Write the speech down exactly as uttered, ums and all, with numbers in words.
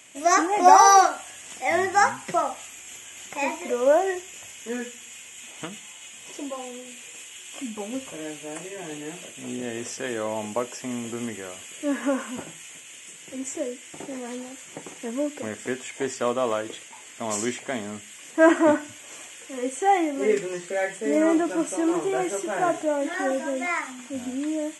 Vapor. É um vapor. Controle. Hum? Que bom. Que bom. E é isso aí, ó, o unboxing do Miguel. É isso aí. Já voltou. Um efeito especial da Light. É uma luz caindo. É isso aí, mas... E ainda por cima tem esse papel aqui.